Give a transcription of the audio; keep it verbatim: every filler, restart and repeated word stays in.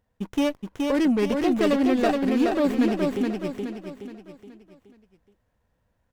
ഒരു medical ചെലവിനുള്ള reimbursement കിട്ടി.